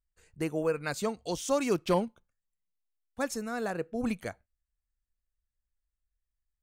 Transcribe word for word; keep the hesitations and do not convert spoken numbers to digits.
de Gobernación, Osorio Chong, fue al Senado de la República.